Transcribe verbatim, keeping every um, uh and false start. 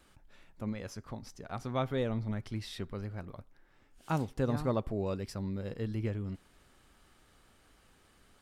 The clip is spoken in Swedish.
De är så konstiga. Alltså varför är de såna här klyschor på sig själva? Alltid de ja. ska hålla på och liksom eh, ligga runt.